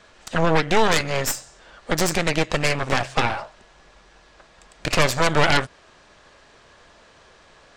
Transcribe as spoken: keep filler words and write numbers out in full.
And what we're doing is we're just going to get the name of that file. Because remember, our